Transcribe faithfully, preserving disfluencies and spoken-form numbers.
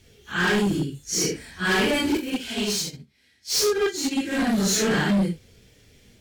아이디, 즉 identification, 신분 주입을 한 것으로 나왔는데